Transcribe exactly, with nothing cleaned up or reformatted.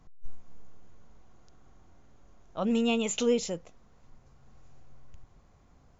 он меня не слышит